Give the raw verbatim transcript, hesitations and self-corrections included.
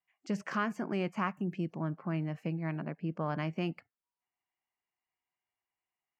just constantly attacking people and pointing the finger at other people. And I think